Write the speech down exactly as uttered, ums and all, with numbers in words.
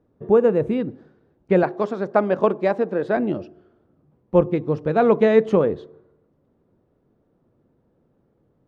puede decir que las cosas están mejor que hace tres años, porque Cospedal lo que ha hecho es